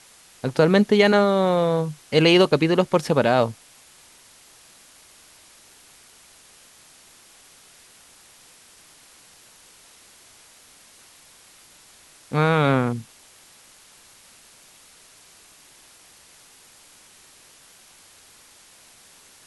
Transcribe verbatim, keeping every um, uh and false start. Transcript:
Actualmente ya no he leído capítulos por separado. Ah,